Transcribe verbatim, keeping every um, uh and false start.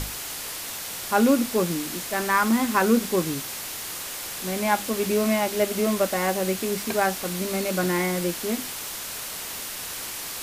हलूद गोभी, इसका नाम है हलूद गोभी। मैंने आपको वीडियो में अगले वीडियो में बताया था, देखिए उसी बार सब्ज़ी मैंने बनाया है। देखिए